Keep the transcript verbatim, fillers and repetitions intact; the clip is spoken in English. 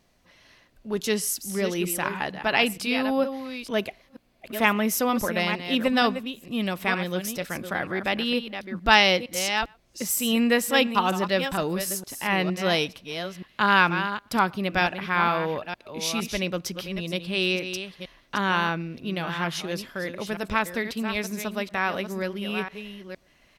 which is really sad. But I do, like, family's so important, even though, you know, family looks different for everybody. But seeing this, like, positive post and, like, um, talking about how she's been able to communicate, um, you know, how she was hurt over the past thirteen years and stuff like that, like, really